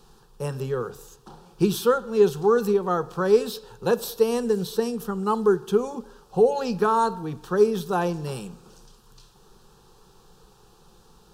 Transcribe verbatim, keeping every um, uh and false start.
and the earth. He certainly is worthy of our praise. Let's stand and sing from number two, Holy God, we praise thy name.